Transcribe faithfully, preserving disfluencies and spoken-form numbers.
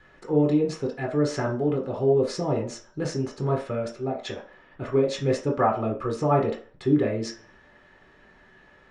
audience that ever assembled at the Hall of Science listened to my first lecture, at which Mister Bradlow presided, two days